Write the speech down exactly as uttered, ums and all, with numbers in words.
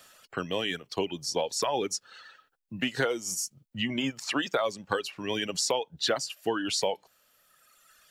per million of total dissolved solids, because you need three thousand parts per million of salt just for your salt